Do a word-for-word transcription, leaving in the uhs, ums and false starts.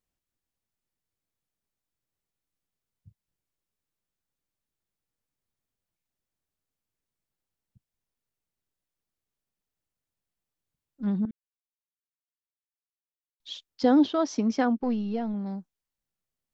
嗯哼，怎样说形象不一样呢？